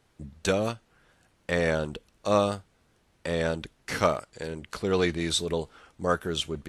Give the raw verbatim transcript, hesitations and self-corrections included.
duh, and uh, and ka. And clearly these little markers would